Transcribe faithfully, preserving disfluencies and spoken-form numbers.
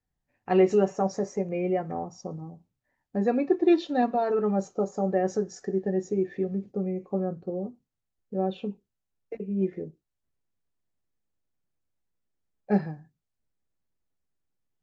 a legislação se assemelha à nossa ou não. Mas é muito triste, né, Bárbara, uma situação dessa descrita nesse filme que tu me comentou. Eu acho terrível. Aham.